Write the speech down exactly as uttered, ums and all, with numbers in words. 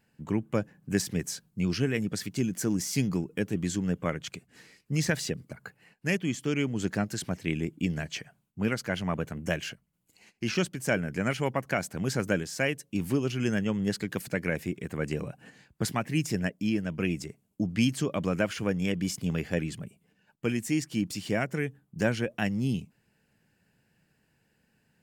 Группа The Smiths. Неужели они посвятили целый сингл этой безумной парочке? Не совсем так. На эту историю музыканты смотрели иначе. Мы расскажем об этом дальше. Еще специально для нашего подкаста мы создали сайт и выложили на нем несколько фотографий этого дела. Посмотрите на Иэна Брейди, убийцу, обладавшего необъяснимой харизмой. Полицейские и психиатры, даже они